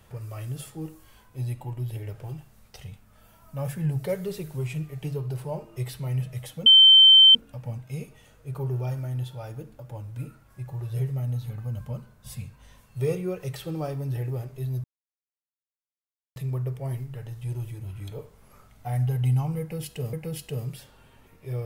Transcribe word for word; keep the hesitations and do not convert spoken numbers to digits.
upon minus four is equal to z upon three. Now if you look at this equation, it is of the form x minus x one upon a equal to y minus y one upon b equal to z minus z one upon c, where your x one, y one, z one is nothing but the point that is zero, zero, zero, and the denominator's term, terms uh,